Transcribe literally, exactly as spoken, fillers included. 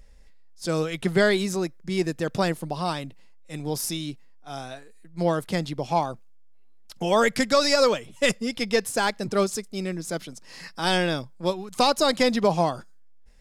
So it could very easily be that they're playing from behind, and we'll see uh, more of Kenji Bahar. Or it could go the other way. He could get sacked and throw sixteen interceptions. I don't know. What thoughts on Kenji Bahar?